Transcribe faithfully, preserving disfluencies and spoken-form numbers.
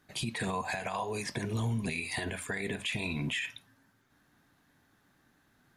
Akito had always been lonely and afraid of change.